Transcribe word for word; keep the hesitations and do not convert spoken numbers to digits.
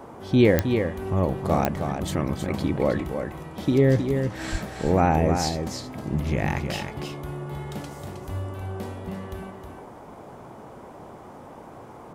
Here. Here. Oh god. God. What's wrong with my keyboard? keyboard? Here. Here. Lies. Lies. Jack. Jack.